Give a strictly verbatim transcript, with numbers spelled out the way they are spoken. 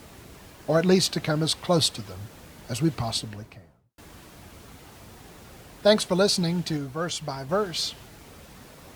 or at least to come as close to them as we possibly can. Thanks for listening to Verse by Verse.